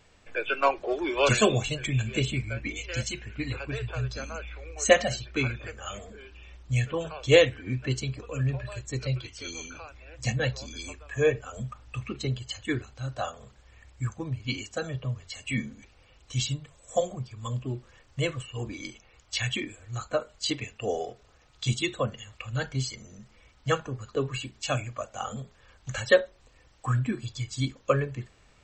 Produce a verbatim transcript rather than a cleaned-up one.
这是我县军人这些预备第几排队来回的登记，三场是备用的人，年冬第旅北京嘅奥林匹克浙江嘅嘅，人民嘅配人独独將嘅車主老搭檔，如果每日三月多嘅車主，提醒香港嘅網度內部所謂車主老搭七百多，幾幾多年同樣提醒，兩度嘅都不是超越不當，大家關注嘅嘅嘅奧林匹克。